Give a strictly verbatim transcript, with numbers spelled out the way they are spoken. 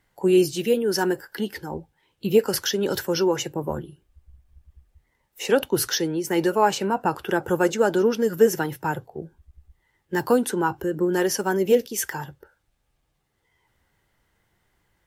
Ku jej zdziwieniu zamek kliknął i wieko skrzyni otworzyło się powoli. W środku skrzyni znajdowała się mapa, która prowadziła do różnych wyzwań w parku. Na końcu mapy był narysowany wielki skarb.